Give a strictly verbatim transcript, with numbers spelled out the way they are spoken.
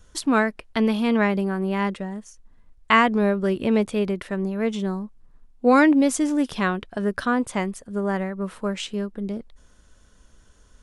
postmark and the handwriting on the address, admirably imitated from the original, warned Missus Lecount of the contents of the letter before she opened it.